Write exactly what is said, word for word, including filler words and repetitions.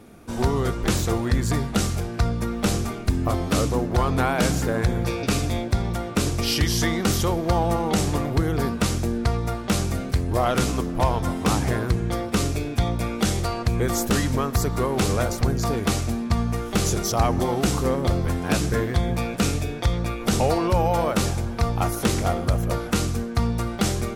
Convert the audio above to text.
Would be so easy, another one night stand. She seems so warm and willing, right in the palm of my hand. It's three months ago, last Wednesday, since I woke up in that bed. Oh Lord, I think I love her.